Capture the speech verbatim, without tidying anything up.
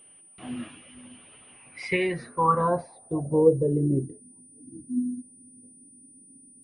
Says for us to go the limit.